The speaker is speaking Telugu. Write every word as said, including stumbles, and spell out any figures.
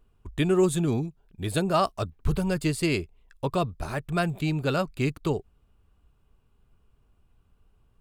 పుట్టినరోజును నిజంగా అద్భుతంగా చేసే ఒక బ్యాట్మ్యాన్ థీమ్ గల కేక్తో.